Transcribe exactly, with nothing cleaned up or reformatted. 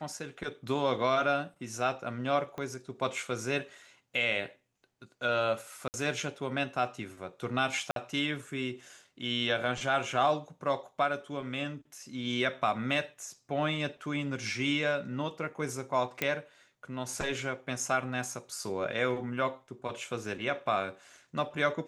conselho que eu te dou agora, exato, a melhor coisa que tu podes fazer é uh, fazeres a tua mente ativa, tornares-te ativo e, e arranjares algo para ocupar a tua mente e, epá, mete, põe a tua energia noutra coisa qualquer que não seja pensar nessa pessoa. É o melhor que tu podes fazer. E, epá, não te preocupes